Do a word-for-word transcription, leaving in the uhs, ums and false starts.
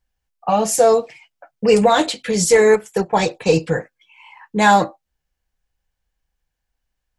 Also, we want to preserve the white paper. Now,